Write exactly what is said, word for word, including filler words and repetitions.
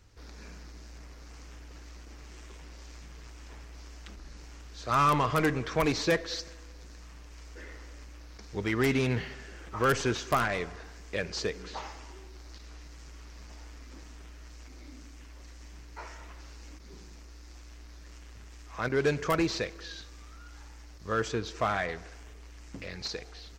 Psalm one twenty-six, we'll be reading verses five and six. one twenty-six, verses five and six.